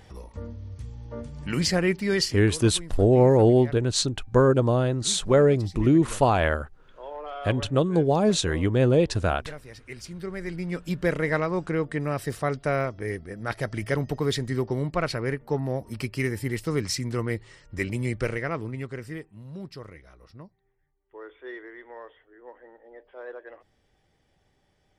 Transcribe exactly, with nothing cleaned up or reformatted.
Here's this poor old innocent bird of mine swearing blue fire. And none the wiser, you may lay to that. El síndrome del niño hiperregalado, creo que no hace falta eh, más que aplicar un poco de sentido común para saber cómo y qué quiere decir esto del síndrome del niño hiperregalado, un niño que recibe muchos regalos, ¿no? Pues sí, vivimos, vivimos en, en esta era que nos